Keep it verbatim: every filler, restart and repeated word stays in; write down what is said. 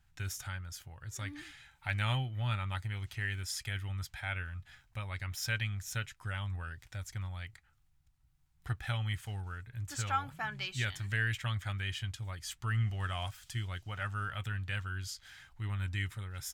this time is for. It's like, mm-hmm. I know, one, I'm not going to be able to carry this schedule and this pattern, but like I'm setting such groundwork that's going to like propel me forward until... It's a strong foundation. Yeah, it's a very strong foundation to like springboard off to like whatever other endeavors we want to do for the rest